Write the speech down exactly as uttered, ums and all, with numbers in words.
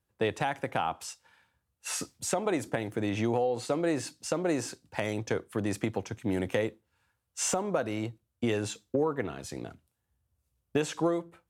They attack the cops. S- somebody's paying for these U-Hauls. Somebody's somebody's paying to, for these people to communicate. Somebody is organizing them. This group